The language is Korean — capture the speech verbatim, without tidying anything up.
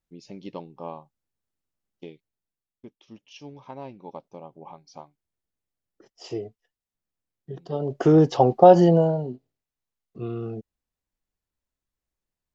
생기던가, 이게 그 둘 중 하나인 것 같더라고, 항상. 그치. 음, 일단 그 전까지는, 음,